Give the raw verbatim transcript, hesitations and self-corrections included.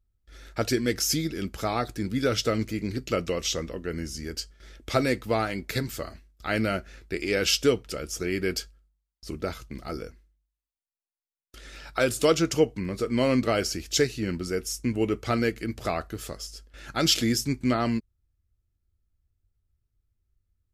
hatte im Exil in Prag den Widerstand gegen Hitlerdeutschland organisiert. Panek war ein Kämpfer, einer, der eher stirbt als redet, so dachten alle. Als deutsche Truppen neunzehnhundertneununddreißig Tschechien besetzten, wurde Panek in Prag gefasst. Anschließend nahmen